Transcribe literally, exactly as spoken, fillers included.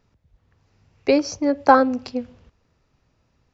песня танки